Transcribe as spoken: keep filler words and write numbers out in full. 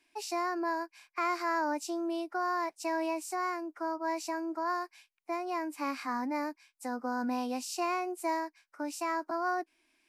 什么？还好我亲密过，就也算过过想过，怎样才好呢？走过每个选择，苦笑不